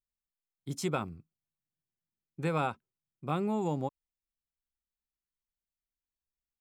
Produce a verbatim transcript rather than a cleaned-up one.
いちばん。では、番号をも